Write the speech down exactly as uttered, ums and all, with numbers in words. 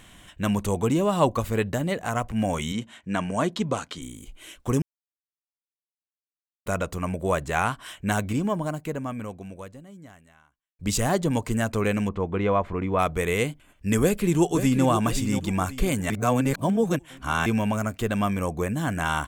na mũtongoria wa hau kabere Daniel Arap Moi na Mwai Kibaki kũrĩ tandatu na mũgwanja na ngiri ĩmwe magana kenda ma mĩrongo mũgwanja na inyanya. Mbica ya Jomo Kenyatta ũrĩa nĩ mũtongoria wa bũrũri wa mbere nĩ wekĩrirwo ũthiũ-inĩ wa maciringi ma Kenya ĩmwe magana kenda ma mĩrongo ĩnana